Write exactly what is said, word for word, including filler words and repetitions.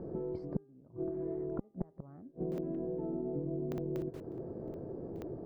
Studio. Click that one.